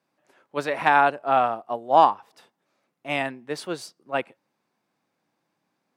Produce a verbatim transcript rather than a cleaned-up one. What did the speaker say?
was it had a, a loft. And this was like